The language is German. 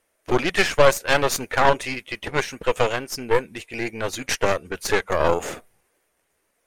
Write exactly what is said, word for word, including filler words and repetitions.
Politisch weist Anderson County die typischen Präferenzen ländlich gelegener Südstaatenbezirke auf.